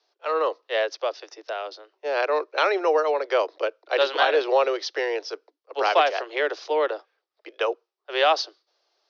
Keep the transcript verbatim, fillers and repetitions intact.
I don't know. Yeah, it's about fifty thousand. Yeah, I don't. I don't even know where I want to go, but I just, I just want to experience a, a we'll private jet. We'll fly from here to Florida. Be dope. That'd be awesome.